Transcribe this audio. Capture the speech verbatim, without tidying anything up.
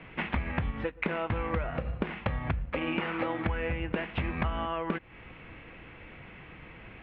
to cover up being the way that you are.